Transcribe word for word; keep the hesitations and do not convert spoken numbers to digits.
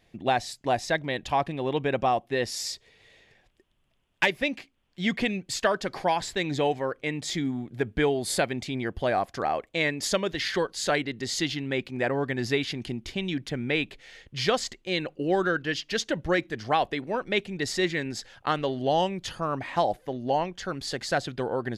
last last segment talking a little bit about this. I think you can start to cross things over into the Bills' seventeen-year playoff drought and some of the short-sighted decision-making that organization continued to make just in order to, just to break the drought. They weren't making decisions on the long-term health, the long-term success of their organization.